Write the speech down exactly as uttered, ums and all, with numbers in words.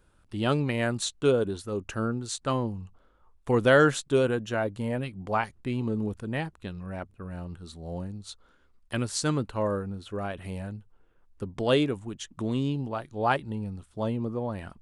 The young man stood as though turned to stone, for there stood a gigantic black demon with a napkin wrapped around his loins, and a scimitar in his right hand, the blade of which gleamed like lightning in the flame of the lamp.